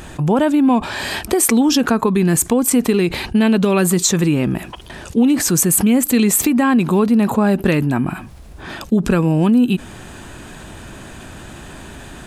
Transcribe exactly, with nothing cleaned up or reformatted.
boravimo, te služe kako bi nas podsjetili na nadolazeće vrijeme. U njih su se smjestili svi dani godine koja je pred nama. Upravo oni i